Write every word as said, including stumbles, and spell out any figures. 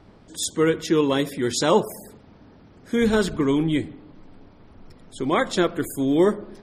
spiritual life yourself? Who has grown you? So Mark chapter four,